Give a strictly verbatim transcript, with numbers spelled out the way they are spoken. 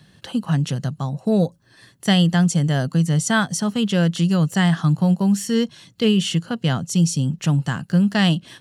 退款者的保护。在当前的规则下，消费者只有在航空公司对时刻表进行重大更改，